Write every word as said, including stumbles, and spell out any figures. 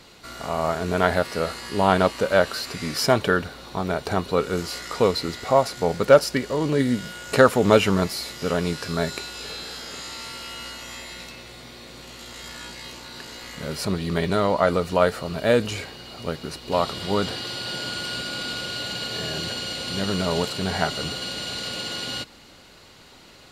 Uh, and then I have to line up the X to be centered on that template as close as possible. But that's the only careful measurements that I need to make. As some of you may know, I live life on the edge, like this block of wood, and you never know what's going to happen.